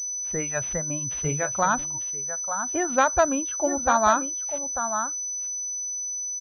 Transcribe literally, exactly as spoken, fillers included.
seja semente, seja, seja clássico, seja clássico, exatamente como está lá, como tá lá